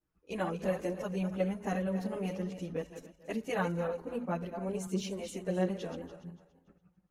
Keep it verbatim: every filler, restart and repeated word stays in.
Inoltre tentò di implementare l'autonomia del Tibet, ritirando alcuni quadri comunisti cinesi dalla regione.